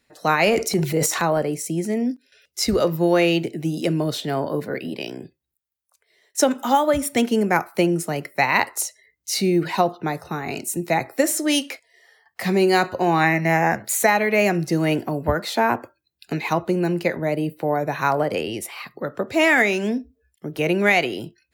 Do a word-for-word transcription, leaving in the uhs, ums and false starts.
apply it to this holiday season to avoid the emotional overeating. So I'm always thinking about things like that to help my clients. In fact, this week, coming up on uh, Saturday, I'm doing a workshop. I'm helping them get ready for the holidays. We're preparing, we're getting ready,